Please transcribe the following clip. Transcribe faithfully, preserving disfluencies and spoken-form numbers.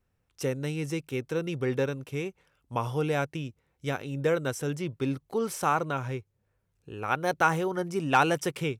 चेन्नईअ जे केतिरनि ई बिल्डरनि खे माहौलियाती या ईंदड़ नसल जी बिल्कुलु सार नाहे। लानत आहे उन्हनि जी लालच खे!